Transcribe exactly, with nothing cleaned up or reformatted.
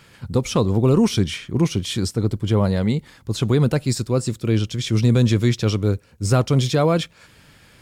do przodu, w ogóle ruszyć, ruszyć z tego typu działaniami. Potrzebujemy takiej sytuacji, w której rzeczywiście już nie będzie wyjścia, żeby zacząć działać.